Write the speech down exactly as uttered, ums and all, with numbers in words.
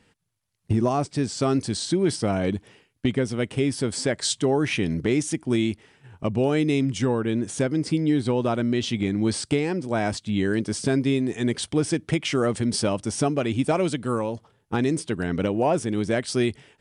He lost his son to suicide because of a case of sextortion. Basically, a boy named Jordan, seventeen years old, out of Michigan, was scammed last year into sending an explicit picture of himself to somebody. He thought it was a girl on Instagram, but it wasn't. It was actually